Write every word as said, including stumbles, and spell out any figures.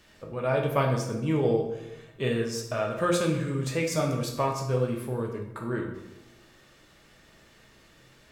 What I define as the mule is uh, the person who takes on the responsibility for the group.